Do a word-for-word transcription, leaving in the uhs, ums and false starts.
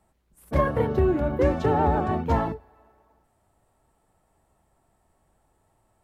Step into your future again.